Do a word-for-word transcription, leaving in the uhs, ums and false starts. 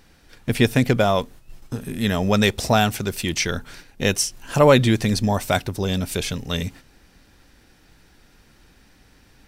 If you think about, you know, when they plan for the future, it's how do I do things more effectively and efficiently?